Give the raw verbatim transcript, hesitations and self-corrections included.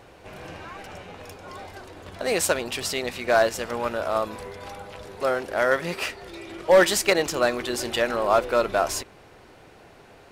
I think it's something interesting if you guys ever want to um, learn Arabic or just get into languages in general. I've got about six